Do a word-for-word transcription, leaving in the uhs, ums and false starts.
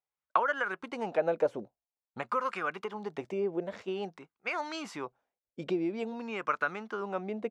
Ahora la repiten en Canal Kazoo. Me acuerdo que Vareta era un detective de buena gente, medio misio, y que vivía en un mini departamento de un ambiente